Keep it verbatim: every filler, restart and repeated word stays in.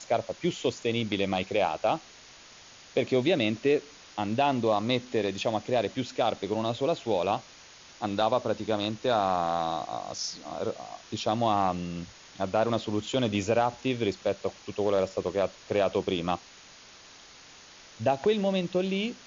scarpa più sostenibile mai creata, perché ovviamente andando a mettere, diciamo, a creare più scarpe con una sola suola, andava praticamente a, a, a diciamo a, a dare una soluzione disruptive rispetto a tutto quello che era stato creato prima. Da quel momento lì